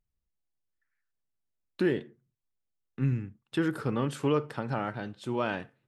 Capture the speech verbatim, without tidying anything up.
对，嗯，就是可能除了侃侃而谈之外。